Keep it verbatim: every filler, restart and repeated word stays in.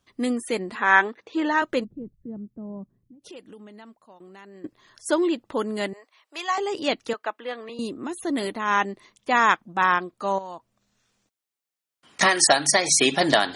หนึ่งเส้นทางที่ลาวเป็นเขตเสื่อมโตในเขตลุ่มแม่น้ำของนั้นทรงฤทธิ์ผลเงินมีรายละเอียดเกี่ยวกับเรื่องนี้มาเสนอทานจากบางกอกท่านสอนไส้ศรีพันดอน